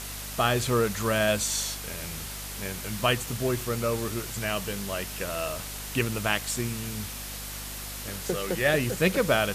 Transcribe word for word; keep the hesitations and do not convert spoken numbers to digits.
buys her a dress and, and invites the boyfriend over who's now been, like, uh, given the vaccine. And so, yeah, you think about it.